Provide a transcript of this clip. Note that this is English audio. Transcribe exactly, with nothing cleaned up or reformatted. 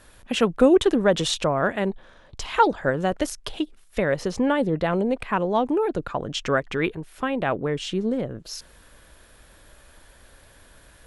I shall go to the registrar and tell her that this Kate Ferris is neither down in the catalog nor the college directory, and find out where she lives.